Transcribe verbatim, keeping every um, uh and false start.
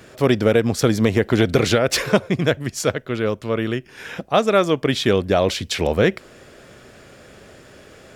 otvoriť dvere, museli sme ich akože držať, inak by sa akože otvorili. A zrazu prišiel ďalší človek.